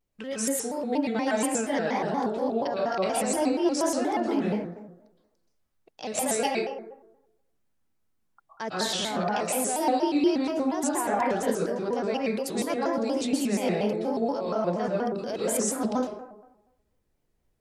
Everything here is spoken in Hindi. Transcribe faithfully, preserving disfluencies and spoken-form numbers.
रिस्क मिनिमाइज करना है ना, तो एसआईपी पॉसिबल नहीं है। एसआईपी अच्छा एसआईपी में थोड़ा स्टार्ट कर सकते हो, मतलब उसमें बहुत कुछ चीजें हैं तो मतलब रिस्क